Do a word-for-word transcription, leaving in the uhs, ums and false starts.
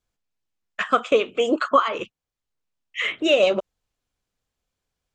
OK，冰块，耶！